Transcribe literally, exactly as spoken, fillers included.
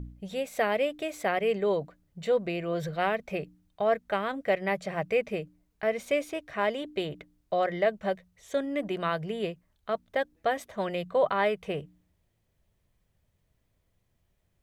ये सारे के सारे लोग, जो बेरोज़गार थे, और काम करना चाहते थे, अरसे से खाली पेट, और लगभग सुन्न दिमाग लिए, अब तक पस्त होने को आए थे।